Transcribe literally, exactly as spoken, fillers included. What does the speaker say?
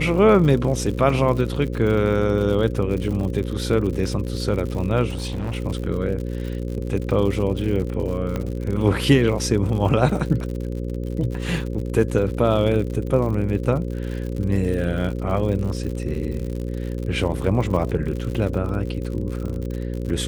dangereux, mais bon, c'est pas le genre de truc que euh, ouais, t'aurais dû monter tout seul ou descendre tout seul à ton âge. Sinon, je pense que ouais, peut-être pas aujourd'hui pour euh, évoquer genre ces moments-là. Ou peut-être pas, ouais, peut-être pas dans le même état. Mais euh, ah ouais, non, c'était genre vraiment, je me rappelle de toute la baraque et tout. Enfin, le